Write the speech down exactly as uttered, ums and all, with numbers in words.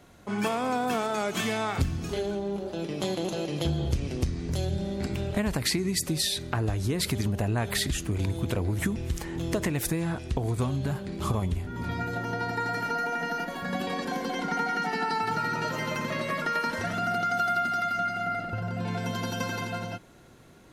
Ένα ταξίδι στις αλλαγές και τις μεταλλάξεις του ελληνικού τραγουδιού τα τελευταία ογδόντα χρόνια.